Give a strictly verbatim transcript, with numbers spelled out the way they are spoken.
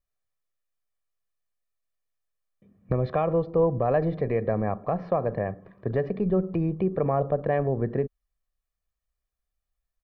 नमस्कार दोस्तों, बालाजी स्टडी अड्डा में आपका स्वागत है। तो जैसे कि जो टीईटी प्रमाण पत्र हैं वो वितरित